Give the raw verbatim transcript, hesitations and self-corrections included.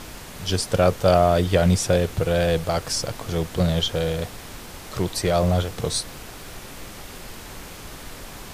že strata Giannisa je pre Bucks akože úplne, že kruciálna, že proste